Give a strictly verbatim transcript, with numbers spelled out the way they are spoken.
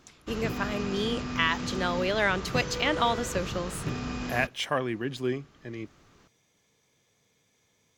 You can find me at Janelle Wheeler on Twitch and all the socials. At Charlie Ridgely. Any